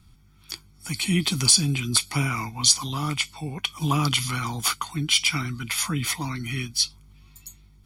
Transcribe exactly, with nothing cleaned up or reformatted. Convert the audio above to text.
The key to this engine's power was the large port, large valve, quench-chambered, free-flowing heads.